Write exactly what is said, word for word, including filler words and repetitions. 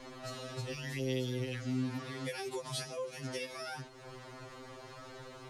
eh, gran conocedor del tema.